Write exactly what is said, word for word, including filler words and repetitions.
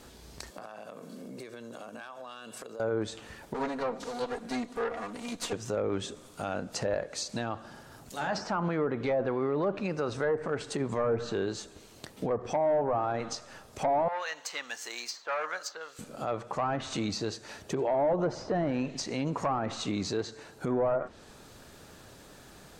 uh, given an outline for those. We're going to go a little bit deeper on each of those uh, texts. Now, last time we were together, we were looking at those very first two verses where Paul writes, Paul and Timothy, servants of, of Christ Jesus, to all the saints in Christ Jesus who are